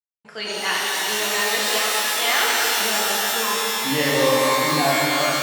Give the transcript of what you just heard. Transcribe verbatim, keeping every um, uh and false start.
including that. Do you remember seeing that? Yeah, it's not. Yeah, well, you know,